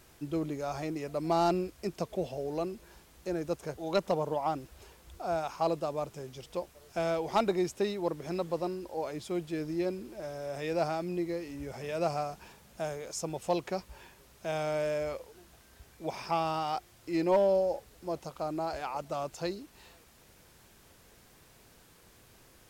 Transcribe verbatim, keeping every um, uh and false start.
dawliga ahayn iyo dhammaan inta ku howlan inay dadka uga tabarucaan xaaladda abaarta ee jirto waxaan dhageystay warbixino badan oo ay soo jeediyeen hay'adaha amniga iyo hay'adaha samafalka waxa inoo mataqaanaa ay cadaatay